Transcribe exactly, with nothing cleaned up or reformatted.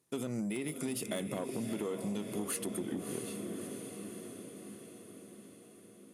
waren lediglich ein paar unbedeutende Bruchstücke übrig.